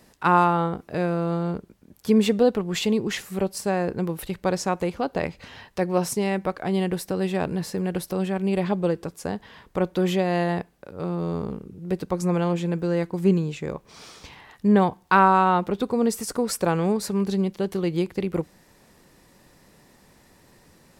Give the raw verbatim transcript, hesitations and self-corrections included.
A uh, tím, že byli propuštěný už v roce, nebo v těch padesátých letech, tak vlastně pak ani nedostali žádné, se jim nedostalo žádný rehabilitace, protože uh, by to pak znamenalo, že nebyli jako vinní, že jo. No a pro tu komunistickou stranu samozřejmě tyhle ty lidi, kteří pro